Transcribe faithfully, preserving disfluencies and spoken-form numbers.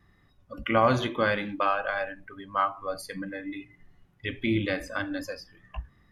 A clause requiring bar iron to be marked was similarly repealed as unnecessary.